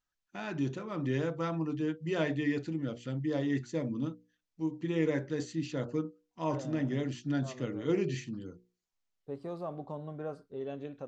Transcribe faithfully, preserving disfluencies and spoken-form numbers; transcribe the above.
Ha diyor, tamam diyor, ya ben bunu diyor bir ay diyor yatırım yapsam, bir ay eğitsem bunu, bu Playwright'la C Sharp'ın He, altından girer üstünden çıkar diyor. anladım. Öyle düşünüyor. Peki o zaman bu konunun biraz eğlenceli